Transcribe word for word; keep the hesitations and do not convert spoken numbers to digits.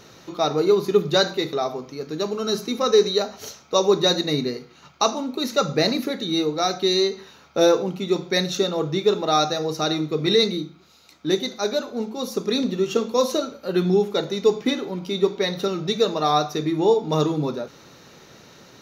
कार्रवाई है वो सिर्फ जज के खिलाफ होती है। तो जब उन्होंने इस्तीफ़ा दे दिया तो अब वो जज नहीं रहे। अब उनको इसका बेनिफिट ये होगा कि उनकी जो पेंशन और दीगर मराहत हैं वो सारी उनको मिलेंगी, लेकिन अगर उनको सुप्रीम जुडिशल काउंसिल रिमूव करती तो फिर उनकी जो पेंशन और दीगर मराहत से भी वो महरूम हो जाती।